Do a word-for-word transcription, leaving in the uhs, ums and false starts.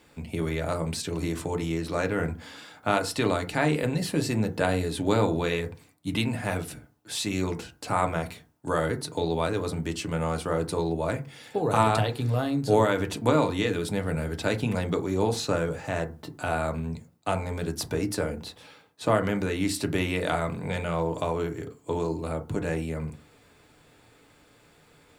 And here we are, I'm still here forty years later and uh, still okay. And this was in the day as well where you didn't have sealed tarmac roads all the way. There wasn't bitumenised roads all the way. Or overtaking uh, lanes. Or, or over Well, yeah, there was never an overtaking lane, but we also had um, unlimited speed zones. So I remember there used to be, um, and I'll, I'll, I'll uh, put a... Um,